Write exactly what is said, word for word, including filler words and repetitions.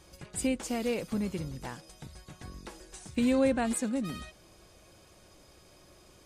세 차례 보내드립니다. 비오에이 방송은